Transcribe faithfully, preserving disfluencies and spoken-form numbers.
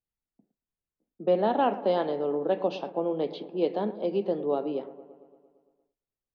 Belar artean edo lurreko sakonune txikietan egiten du habia.